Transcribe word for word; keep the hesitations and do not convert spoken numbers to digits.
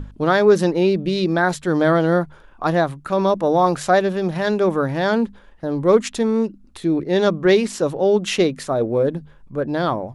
When I was an A B master mariner, I'd have come up alongside of him hand over hand and broached him to in a brace of old shakes, I would, but now